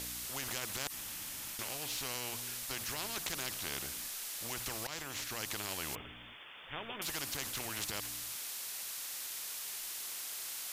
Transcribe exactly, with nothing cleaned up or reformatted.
we've got that. And also, the drama connected with the writer's strike in Hollywood. How long is it going to take till we're just out?